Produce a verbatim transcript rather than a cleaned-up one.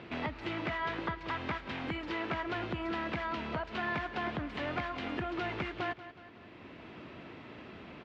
От тебя диджей барменки назвал, папа потанцевал, другой ты по...